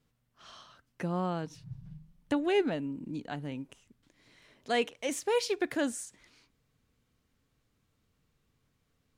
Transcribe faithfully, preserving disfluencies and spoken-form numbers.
God, the women, I think, like, especially because